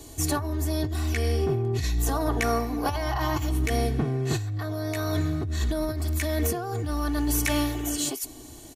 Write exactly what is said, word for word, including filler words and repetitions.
Storms in my head, don't know where I have been. I'm alone, no one to turn to, no one understands. She's